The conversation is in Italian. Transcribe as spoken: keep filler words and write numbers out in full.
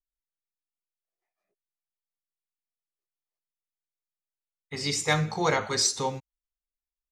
Esiste ancora questo